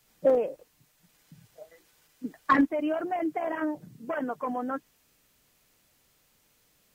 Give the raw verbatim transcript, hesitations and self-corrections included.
Eh, anteriormente eran, bueno, como no